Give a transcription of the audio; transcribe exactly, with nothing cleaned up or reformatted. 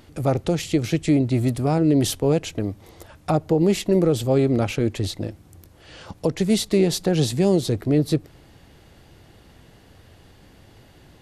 wartości w życiu indywidualnym i społecznym, a pomyślnym rozwojem naszej ojczyzny. Oczywisty jest też związek między